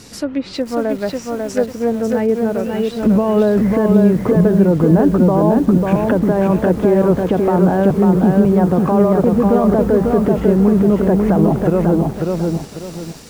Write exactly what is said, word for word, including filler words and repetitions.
Osobiście wolę bez, ze względu na jednorodność. Wolę serników bez rodzynek, bo przeszkadzają takie rozciapane, zmienia to kolor. Wygląda to estetycznie, mój wnuk tak samo.